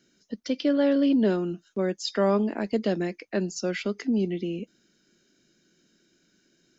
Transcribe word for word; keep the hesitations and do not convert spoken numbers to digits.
Particularly known for its strong academic and social community.